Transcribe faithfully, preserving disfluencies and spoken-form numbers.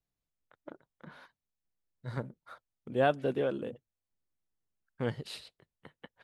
دي هبدة دي ولا ايه؟ ماشي.